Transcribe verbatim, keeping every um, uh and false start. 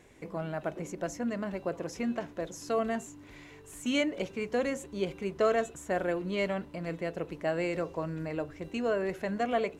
Con la participación de más de cuatrocientas personas, cien escritores y escritoras se reunieron en el Teatro Picadero con el objetivo de defender la lectura